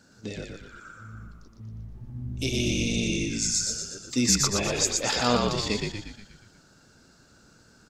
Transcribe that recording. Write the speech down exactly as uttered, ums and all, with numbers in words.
There is this quest, a hell defect.